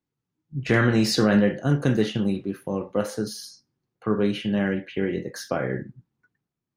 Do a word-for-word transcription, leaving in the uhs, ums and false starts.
Germany surrendered unconditionally before Bruss's probationary period expired.